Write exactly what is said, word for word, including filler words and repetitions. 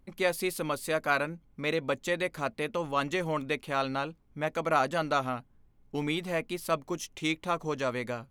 ਅਣਕਿਆਸੀ ਸਮੱਸਿਆ ਕਾਰਨ ਮੇਰੇ ਬੱਚੇ ਦੇ ਖਾਤੇ ਤੋਂ ਵਾਂਝੇ ਹੋਣ ਦੇ ਖਿਆਲ ਨਾਲ ਮੈਂ ਘਬਰਾ ਜਾਂਦਾ ਹਾਂ। ਉਮੀਦ ਹੈ ਕਿ ਸਭ ਕੁੱਝ ਠੀਕ ਠਾਕ ਹੋ ਜਾਵੇਗਾ।